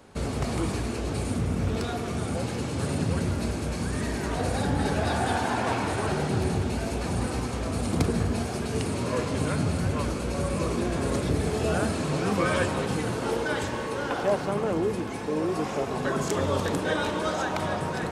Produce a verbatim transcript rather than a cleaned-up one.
Сейчас со мной выйдет, что выйдет потом.